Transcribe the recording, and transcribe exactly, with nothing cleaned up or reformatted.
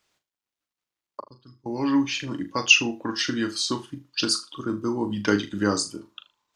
A potem położył się i patrzył ukroczywie w sufit, przez który było widać gwiazdy.